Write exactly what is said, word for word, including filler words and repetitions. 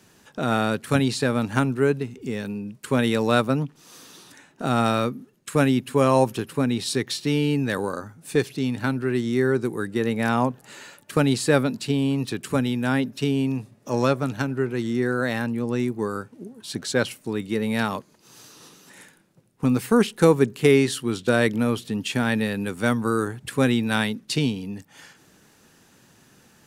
uh, twenty-seven hundred in twenty eleven. Uh, twenty twelve to twenty sixteen, there were fifteen hundred a year that were getting out. twenty seventeen to twenty nineteen, eleven hundred a year annually were successfully getting out. When the first COVID case was diagnosed in China in November twenty nineteen,